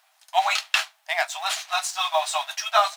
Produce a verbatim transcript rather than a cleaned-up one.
Oh wait, hang on. So let's let's still go. So the two thousand